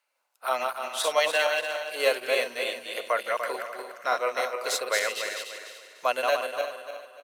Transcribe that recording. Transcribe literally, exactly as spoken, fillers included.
आं समायना एयारबिएननि एपार्टमेन्टखौ नागारनो गोसो बायाखै मानोना